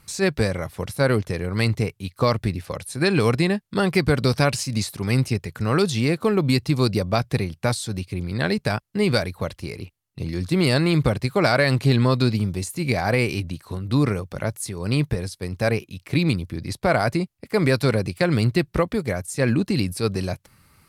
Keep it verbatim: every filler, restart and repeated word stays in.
se per rafforzare ulteriormente i corpi di forze dell'ordine, ma anche per dotarsi di strumenti e tecnologie con l'obiettivo di abbattere il tasso di criminalità nei vari quartieri. Negli ultimi anni in particolare anche il modo di investigare e di condurre operazioni per sventare i crimini più disparati è cambiato radicalmente proprio grazie all'utilizzo della